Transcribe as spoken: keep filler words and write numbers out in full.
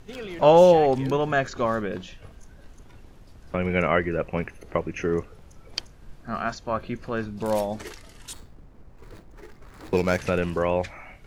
Oh, Middlemax garbage. I'm not even gonna argue that point, 'cause it's probably true. Now, Asbach, he plays Brawl. Middlemax not in Brawl.